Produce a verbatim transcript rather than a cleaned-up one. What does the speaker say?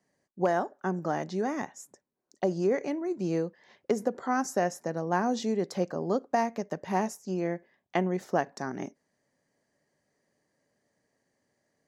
Well, I'm glad you asked. A year in review is the process that allows you to take a look back at the past year and reflect on it.